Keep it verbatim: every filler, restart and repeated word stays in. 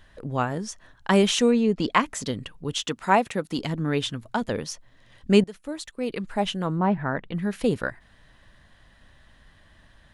was, I assure you, the accident which deprived her of the admiration of others made the first great impression on my heart in her favor.